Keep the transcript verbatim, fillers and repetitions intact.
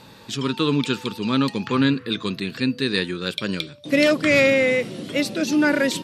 Y sobre todo mucho esfuerzo humano componen el contingente de ayuda española. Creo que esto es una respuesta